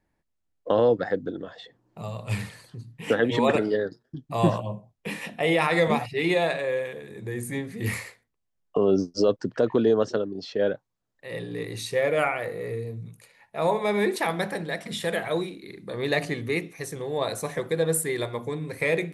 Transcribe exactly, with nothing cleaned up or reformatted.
اه بحب المحشي. اه. بس ما بحبش وورق. البتنجان. اه اه. اي حاجه محشيه آه، دايسين فيها. بالظبط. بتاكل ايه مثلا من الشارع؟ ال- الشارع آه، هو ما بميلش عامة لأكل الشارع قوي، بميل لأكل البيت بحيث إن هو صحي وكده، بس لما أكون خارج